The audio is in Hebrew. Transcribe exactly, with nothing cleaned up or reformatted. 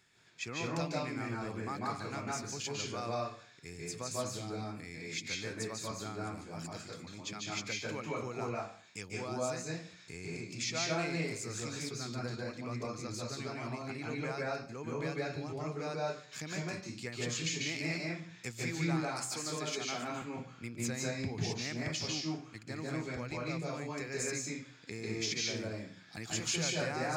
שלא נותר ממנה הרבה, מה הכוונה בסופו של דבר, צבא סודן השתלט, צבא סודן והמערכת הביטחונית שם השתלטו על כל האירוע הזה. תשאל אזרחים בסודן, דיברתי על זה, סודן, אני לא בעד, לא בעד דורון, לא בעד חמתי, כי אני חושב ששניהם הביאו לאסון הזה שאנחנו נמצאים פה, שניהם פשעו נגדנו והם פועלים בעבור האינטרסים שלהם. אני חושב שהדעה